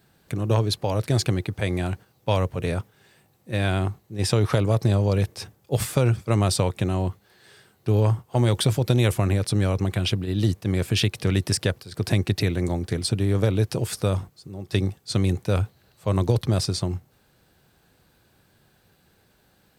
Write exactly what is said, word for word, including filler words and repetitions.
Och då har vi sparat ganska mycket pengar bara på det. Eh, ni sa ju själva att ni har varit offer för de här sakerna, och då har man ju också fått en erfarenhet som gör att man kanske blir lite mer försiktig och lite skeptisk och tänker till en gång till. Så det är ju väldigt ofta någonting som inte får något gott med sig som